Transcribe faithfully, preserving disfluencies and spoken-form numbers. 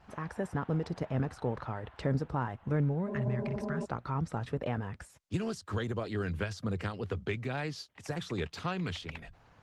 Access not limited to Amex Gold Card. Terms apply. Learn more at americanexpress.com slash with Amex. You know what's great about your investment account with the big guys? It's actually a time machine.